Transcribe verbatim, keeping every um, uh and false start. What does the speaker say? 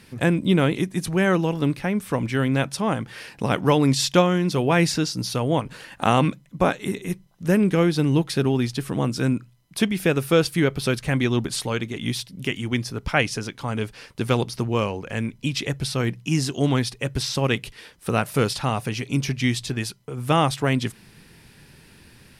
And, you know, it, it's where a lot of them came from during that time, like Rolling Stones, Oasis, and so on. Um, but it, it then goes and looks at all these different ones. And to be fair, the first few episodes can be a little bit slow to get you get you into the pace as it kind of develops the world. And each episode is almost episodic for that first half as you're introduced to this vast range of